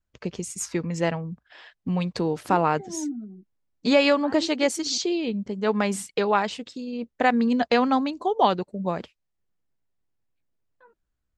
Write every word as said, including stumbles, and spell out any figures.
época que esses filmes eram muito falados. Então, E aí eu nunca aí cheguei a assistir, entendeu? Mas eu acho que, pra mim, eu não me incomodo com gore.